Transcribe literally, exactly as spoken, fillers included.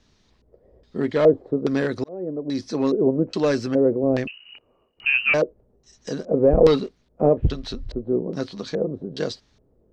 In regards to the Meraglayim, at least it will, it will neutralize the Meraglayim. That's a valid option to, to do, and that's what the Chayyim suggests.